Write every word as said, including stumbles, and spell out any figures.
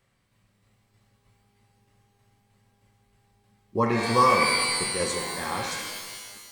What is love? The desert asked.